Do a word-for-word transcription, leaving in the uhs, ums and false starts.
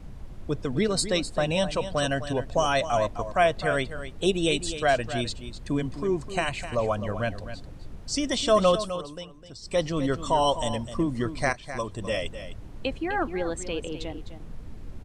with the Real Estate Financial Planner to apply our proprietary eighty-eight strategies to improve cash flow on your rentals. See the show notes for a link to schedule your call and improve your cash flow today. If you're a real estate agent,